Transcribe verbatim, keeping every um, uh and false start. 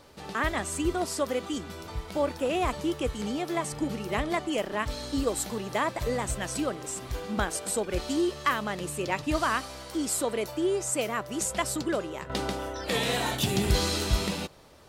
Ha nacido sobre ti, porque he aquí que tinieblas cubrirán la tierra y oscuridad las naciones, mas sobre ti amanecerá Jehová, y sobre ti será vista su gloria. He aquí.